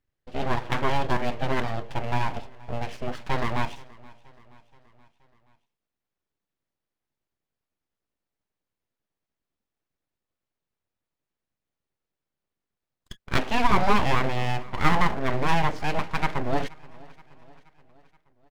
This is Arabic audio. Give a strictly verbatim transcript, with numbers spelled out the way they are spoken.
يجيبوا حبايب ويدينا يتكلموا مش مجتمع ماشي. أكيد هنلاقي يعني في أغلب من الفيروس أي حاجة في الوش